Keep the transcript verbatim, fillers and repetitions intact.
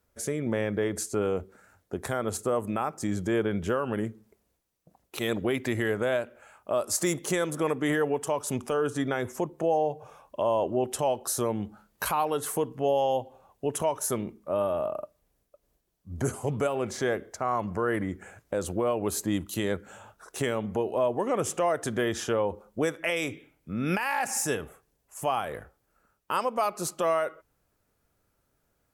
Vaccine mandates to the kind of stuff Nazis did in Germany. Can't wait to hear that. Uh, Steve Kim's going to be here. We'll talk some Thursday night football. Uh, we'll talk some college football. We'll talk some uh, Bill Belichick, Tom Brady as well with Steve Kim. Kim. But uh, we're going to start today's show with a massive fire. I'm about to start